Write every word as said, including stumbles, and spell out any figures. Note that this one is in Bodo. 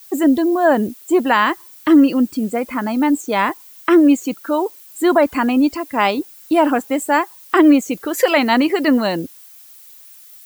गोजोनदोंमोन जेब्ला आंनि उनथिंजाय थानाय मानसिया आंनि सिटखौ जोबाय थानायनि थाखाय एयार हस्टेसआ आंनि सिटखौ सोलायनानै होदोंमोन।